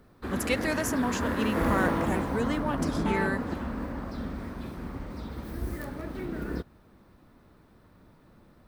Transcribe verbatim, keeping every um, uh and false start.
Let's get through this emotional eating part, but I really want to hear